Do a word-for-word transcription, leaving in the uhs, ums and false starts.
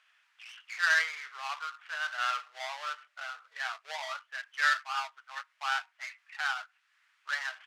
Trey Robertson of Wallace, uh, yeah, Wallace, and Jarrett Miles of North Platte Saint Pat ran